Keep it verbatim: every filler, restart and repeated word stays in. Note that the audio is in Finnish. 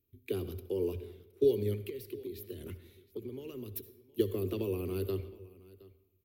tykkäävät olla huomion keskipisteenä. Mutta me molemmat, joka on tavallaan aika